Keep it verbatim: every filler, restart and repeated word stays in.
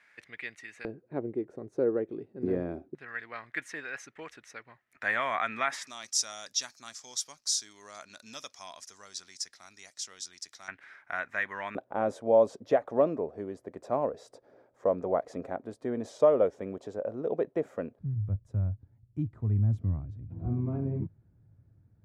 McGinty's uh, having gigs on so regularly, and yeah, they're doing really well. Good to see that they're supported so well. They are, and last night, uh, Jackknife Horsebox, who were uh, n- another part of the Rosalita clan, the ex-Rosalita clan, uh, they were on. As was Jack Rundle, who is the guitarist from the Waxing Captors, doing a solo thing, which is a little bit different, but uh, equally mesmerising. Um, my name.